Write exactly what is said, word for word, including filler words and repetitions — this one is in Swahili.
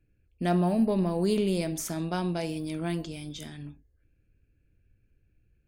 na maumbo mawili ya msambamba yenye rangi ya njano.